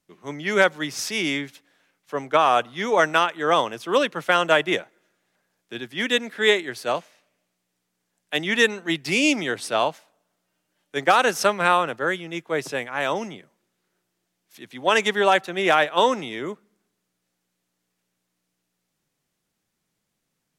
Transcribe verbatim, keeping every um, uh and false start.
whom you have received from God. You are not your own. It's a really profound idea that if you didn't create yourself and you didn't redeem yourself, then God is somehow in a very unique way saying, I own you. If you want to give your life to me, I own you.